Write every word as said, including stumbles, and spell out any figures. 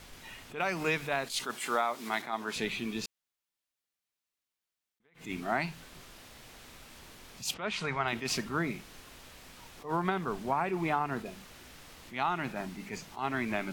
Did I live that scripture out in my conversation? Just convicting, right? Especially when I disagree. But remember, why do we honor them? We honor them because honoring them is